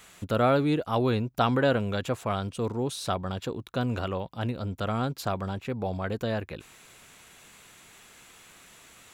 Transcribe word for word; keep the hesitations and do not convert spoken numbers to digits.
अंतराळवीर आवयन तांबड्या रंगाच्या फळांचो रोस साबणाच्या उदकांत घालो आनी अंतराळांत साबणाचे बोमाडे तयार केले.